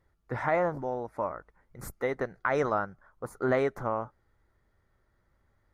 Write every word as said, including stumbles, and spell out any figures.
The Highland Boulevard in Staten Island was later